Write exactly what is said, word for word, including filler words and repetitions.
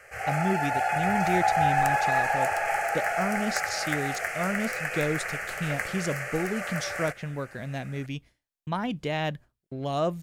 a movie that's near and dear to me in my childhood. The Ernest series. Ernest Goes to Camp. He's a bully construction worker in that movie. My dad loved